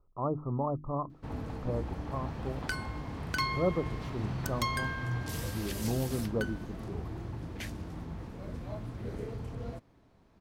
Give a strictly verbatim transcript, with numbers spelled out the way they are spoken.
I, for my part, prepared his passport. Herbert had seen his charter, and he was more than ready to join.